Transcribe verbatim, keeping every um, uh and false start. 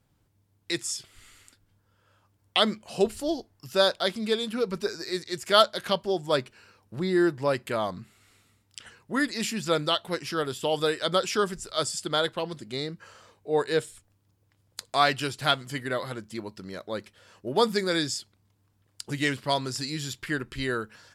it's, I'm hopeful that I can get into it, but the, it, it's got a couple of like weird, like, um, weird issues that I'm not quite sure how to solve. That I, I'm not sure if it's a systematic problem with the game or if I just haven't figured out how to deal with them yet. Like, well, one thing that is the game's problem is it uses peer-to-peer